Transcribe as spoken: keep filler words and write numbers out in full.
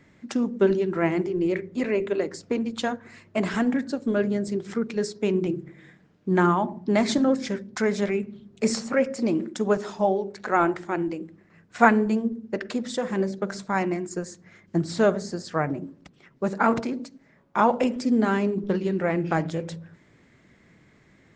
two billion rand in irregular expenditure and hundreds of millions in fruitless spending. Now, National Treasury is threatening to withhold grant funding, funding that keeps Johannesburg's finances and services running. Without it, our eighty-nine billion rand budget